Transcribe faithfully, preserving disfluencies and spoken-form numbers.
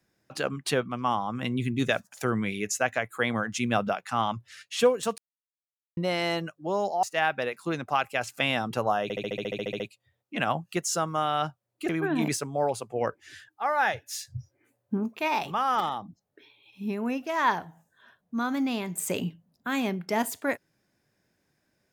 to, to my mom, and you can do that through me. It's that guy Kramer at gmail dot com. She'll, she'll, and then we'll all stab at it, including the podcast fam, to like, you know, get some, uh, get, right. give you some moral support. All right. Okay. Mom. Here we go. Mama Nancy, I am desperate